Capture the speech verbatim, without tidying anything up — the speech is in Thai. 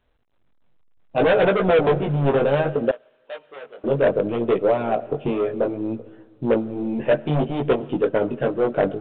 อันนั้นอันนั้นเป็นโมเมนต์ที่ดีเลยนะสำหรับครอบครัวผมตั้งแต่ผมยังเด็กว่าโอเคมันมันแฮปปี้ที่เป็นกิจกรรมที่ทำร่วมกัน